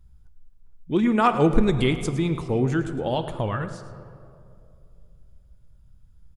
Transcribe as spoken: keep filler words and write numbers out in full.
Will you not open the gates of the enclosure to all comers?